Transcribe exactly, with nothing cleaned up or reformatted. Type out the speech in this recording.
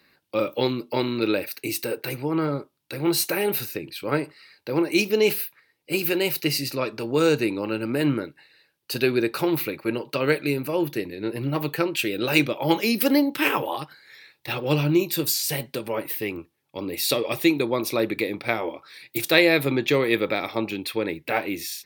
uh, on on the left is that they wanna they wanna stand for things, right? They wanna even if even if this is like the wording on an amendment to do with a conflict we're not directly involved in in, in another country, and Labour aren't even in power. That well, I need to have said the right thing on this. So I think that once Labour get in power, if they have a majority of about one hundred twenty, that is